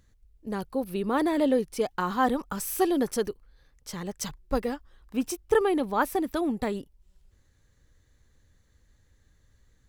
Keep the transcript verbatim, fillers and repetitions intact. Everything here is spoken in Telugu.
నాకు విమానాలలో ఇచ్చే ఆహారం అస్సలు నచ్చదు. చాలా చప్పగా, విచిత్రమైన వాసనతో ఉంటాయి.